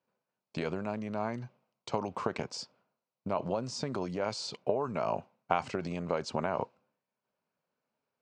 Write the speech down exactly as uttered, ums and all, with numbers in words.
The other ninety-nine, total crickets. Not one single yes or no after the invites went out.